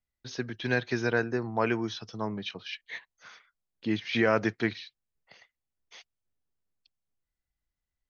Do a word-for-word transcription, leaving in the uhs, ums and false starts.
ise bütün herkes herhalde Malibu'yu satın almaya çalışacak. Geçmişi iade etmek için.